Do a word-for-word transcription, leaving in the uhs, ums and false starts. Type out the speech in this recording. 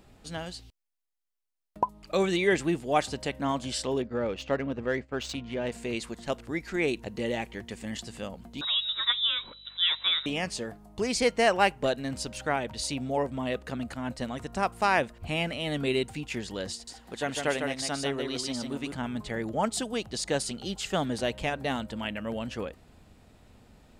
Nose. Over the years, we've watched the technology slowly grow, starting with the very first C G I face, which helped recreate a dead actor to finish the film. Do you the answer? Please hit that like button and subscribe to see more of my upcoming content, like the top five hand-animated features list, which I'm, which starting, I'm starting next Sunday, Sunday releasing, releasing a movie commentary once a week discussing each film as I count down to my number one choice.